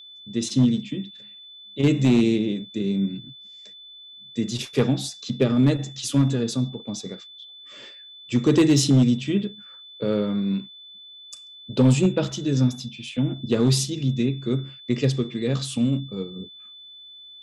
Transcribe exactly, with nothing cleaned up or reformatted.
des similitudes et des, des, des différences qui permettent, qui sont intéressantes pour penser la France. Du côté des similitudes, euh, dans une partie des institutions, il y a aussi l'idée que les classes populaires sont, euh,